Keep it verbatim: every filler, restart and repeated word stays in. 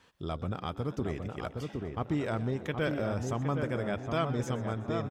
ලබන අතරතුරේදී කියලා. අපි මේකට සම්බන්ධ කරගත්තා මේ සම්බන්ධයෙන්